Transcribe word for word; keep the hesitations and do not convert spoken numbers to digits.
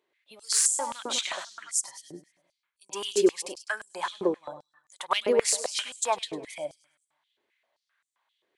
He was so much to humble certain. Indeed, he was the only humble one, that when we were especially gentle with him.